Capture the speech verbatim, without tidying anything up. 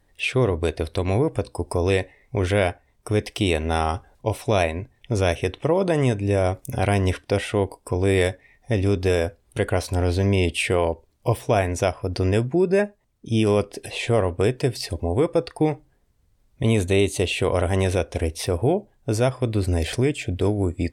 Що робити в тому випадку, коли вже квитки на офлайн захід продані для ранніх пташок, коли люди прекрасно розуміють, що офлайн заходу не буде, і от що робити в цьому випадку? Мені здається, що організатори цього заходу знайшли чудову відповідь.